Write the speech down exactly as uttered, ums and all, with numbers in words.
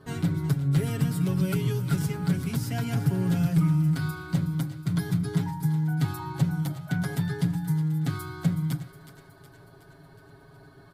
Eres lo bello que siempre quise hallar por ahí.